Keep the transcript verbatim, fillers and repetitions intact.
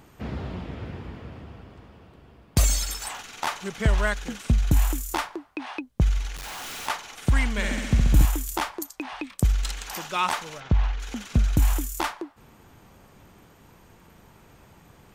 Repair Records. Free Man. The gospel rap.